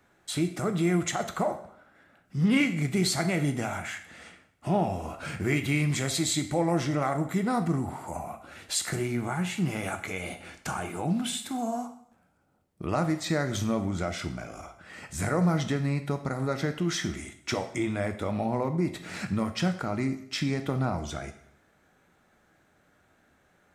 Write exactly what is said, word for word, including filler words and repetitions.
Si to, dievčatko? Nikdy sa nevydáš. Ó, vidím, že si si položila ruky na brucho. Skrývaš nejaké tajomstvo? V laviciach znovu zašumelo. Zhromaždení to pravdaže tušili, čo iné to mohlo byť, no čakali, či je to naozaj